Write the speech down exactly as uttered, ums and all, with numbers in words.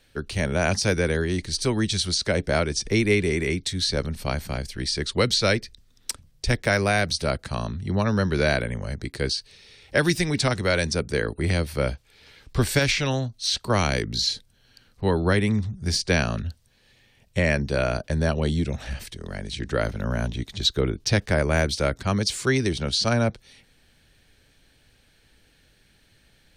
or Canada, outside that area, you can still reach us with Skype out. It's eight eight eight, eight two seven, five five three six. Website, tech guy labs dot com. You want to remember that anyway, because everything we talk about ends up there. We have uh, professional scribes who are writing this down, and uh, and that way you don't have to, right? As you're driving around, you can just go to tech guy labs dot com. It's free. There's no sign-up.